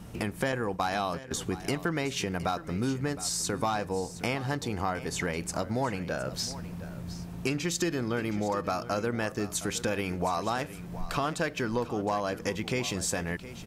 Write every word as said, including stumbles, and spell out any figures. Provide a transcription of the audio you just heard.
and federal biologists with information about the movements, survival, and hunting harvest rates of mourning doves. Interested in learning more about other methods for studying wildlife? Contact your local wildlife education center.